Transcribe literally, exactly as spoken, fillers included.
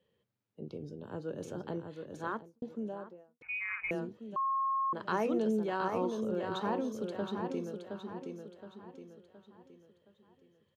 In dem Sinne. Also er ist ein also Ratsuchender, der seine eigenen ja auch Entscheidungen zu treffen, indem er